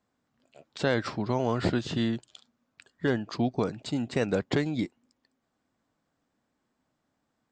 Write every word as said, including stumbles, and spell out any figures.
在楚庄王时期任主管进谏的甄尹。